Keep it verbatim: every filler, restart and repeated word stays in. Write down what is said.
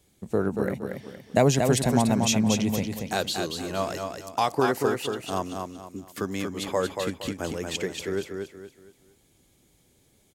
vertebrae. That was your that first was your time first on that machine. What did you think? Absolutely. You know, it's awkward at first. Um, for me, it was hard to keep my legs straight through it.